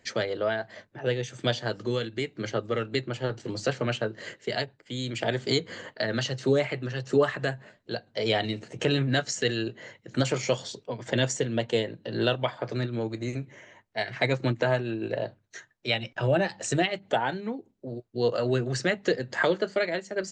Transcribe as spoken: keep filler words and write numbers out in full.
شوية، اللي هو محتاج أشوف مشهد جوّه البيت، مشهد برّه البيت، مشهد في المستشفى، مشهد في أك في مش عارف إيه، آآ مشهد في واحد، مشهد في واحدة، لأ، يعني أنت بتتكلم نفس ال اتناشر شخص في نفس المكان، الأربع حيطان الموجودين، آآ حاجة في منتهى ال يعني هو أنا سمعت عنه و و و وسمعت ات حاولت أتفرّج عليه ساعتها بس